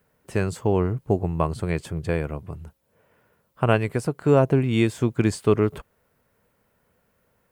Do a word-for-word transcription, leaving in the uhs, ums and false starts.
같은 서울 복음방송의 청자 여러분, 하나님께서 그 아들 예수 그리스도를